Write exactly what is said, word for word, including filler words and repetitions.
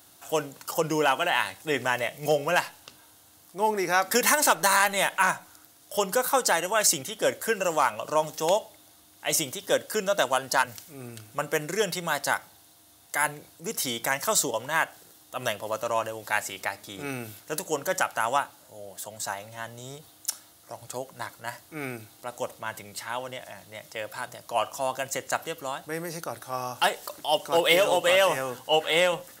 คนคนดูเราก็ได้อ่านตื่นมาเนี่ยงงไหมล่ะงงดีครับคือทั้งสัปดาห์เนี่ยอ่ะคนก็เข้าใจได้ว่าสิ่งที่เกิดขึ้นระหว่างรองโจ๊กไอ้สิ่งที่เกิดขึ้นตั้งแต่วันจันทร์มันเป็นเรื่องที่มาจากการวิถีการเข้าสู่อำนาจตำแหน่งผบ.ตร.ในวงการศรีกากีแล้วทุกคนก็จับตาว่าโอ้สงสัยงานนี้รองโจ๊กหนักนะปรากฏมาถึงเช้าวันนี้เนี่ยเจอภาพเนี่ยกอดคอกันเสร็จจับเรียบร้อยไม่ไม่ใช่กอดคอไอ้อบเอวอบเอวอบเอว